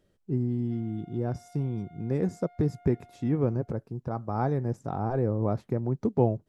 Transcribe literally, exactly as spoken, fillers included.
E, e assim, nessa perspectiva, né, para quem trabalha nessa área, eu acho que é muito bom.